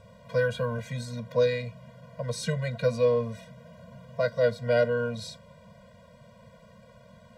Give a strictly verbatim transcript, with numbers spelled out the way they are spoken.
players who refuses to play. I'm assuming because of Black Lives Matters